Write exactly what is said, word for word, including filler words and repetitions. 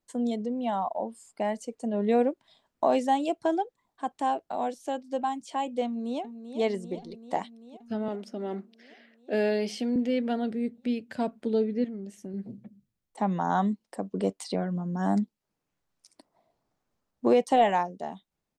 yedim ya. Of, gerçekten ölüyorum. O yüzden yapalım. Hatta o sırada da ben çay demleyeyim. Yeriz birlikte. Tamam tamam. Ee, şimdi bana büyük bir kap bulabilir misin? Tamam. Kabı getiriyorum hemen. Bu yeter herhalde.